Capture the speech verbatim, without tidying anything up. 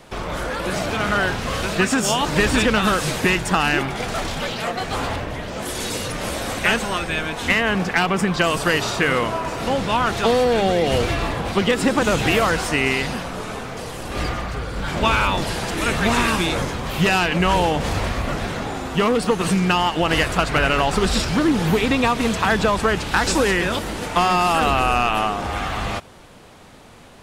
This is gonna hurt. This, this is this is gonna hurt big time. That's and, a lot of damage. And Abba's in Jealous Rage too. Full bar. Oh, but gets hit by the B R C. Wow. What a crazy wow. beat. Yeah, no. Yo-Yo does not want to get touched by that at all, so it's just really waiting out the entire Jealous Rage. Actually, uh.